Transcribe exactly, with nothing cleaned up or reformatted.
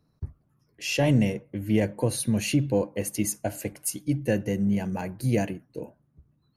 Ŝajne via kosmoŝipo estis afekciita de nia magia rito.